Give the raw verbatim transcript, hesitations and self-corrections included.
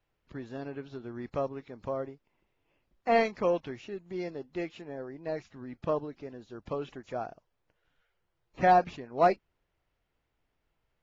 representatives of the Republican Party. Ann Coulter should be in the dictionary next to Republican as their poster child. Caption, white